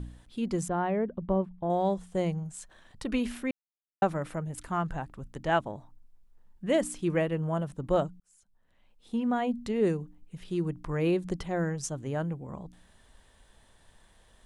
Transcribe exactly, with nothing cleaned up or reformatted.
He desired, above all things, to be free forever from his compact with the devil. This he read in one of the books. He might do if he would brave the terrors of the underworld.